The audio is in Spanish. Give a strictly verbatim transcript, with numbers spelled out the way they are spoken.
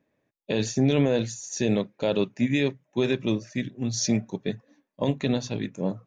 El síndrome del seno carotídeo puede producir un síncope, aunque no es habitual.